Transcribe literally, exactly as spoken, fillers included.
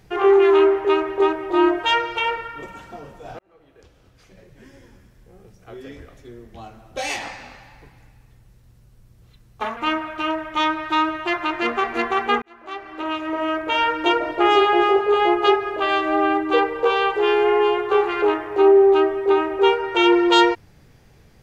Three, two, one, bam!